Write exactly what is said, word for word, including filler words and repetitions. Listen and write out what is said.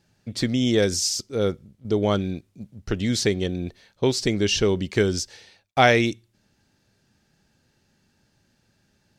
to me as uh, the one producing and hosting the show, because I